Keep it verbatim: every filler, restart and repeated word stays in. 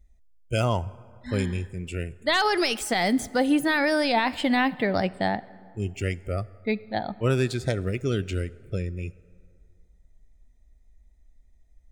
Bell played Nathan Drake. That would make sense, but he's not really an action actor like that. Wait, Drake Bell? Drake Bell. What if they just had regular Drake play Nathan?